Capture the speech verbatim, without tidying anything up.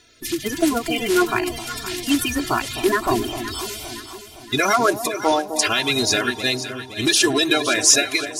Physically located in Ohio. T and C's apply. In app only. You know how in football, timing is everything? You miss your window by a second,